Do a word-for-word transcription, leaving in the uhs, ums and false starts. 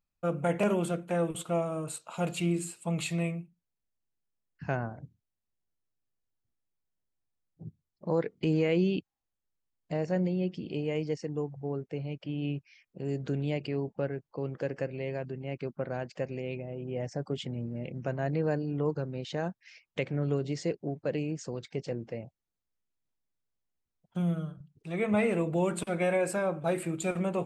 Better हो सकता है उसका हर चीज फंक्शनिंग। हाँ। और एआई, ऐसा नहीं है कि एआई जैसे लोग बोलते हैं कि अ, दुनिया के ऊपर कौन कर लेगा, दुनिया के ऊपर राज कर लेगा। ये ऐसा कुछ नहीं है। बनाने वाले लोग हमेशा टेक्नोलॉजी से ऊपर ही सोच के चलते हैं। हम्म लेकिन भाई रोबोट्स वगैरह ऐसा भाई फ्यूचर में तो